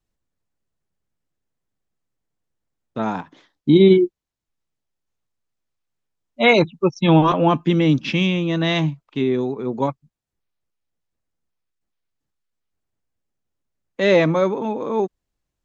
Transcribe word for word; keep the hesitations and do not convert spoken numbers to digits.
Tá. E é tipo assim, uma, uma pimentinha, né? Porque eu, eu gosto. É, mas eu,